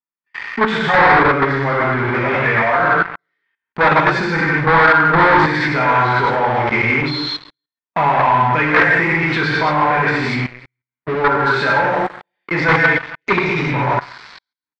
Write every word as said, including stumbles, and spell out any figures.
which is probably the reason why they're doing it like they are. But this is going to be more than sixty dollars for all the games. Um, like I think just Final Fantasy four itself is like eighteen bucks.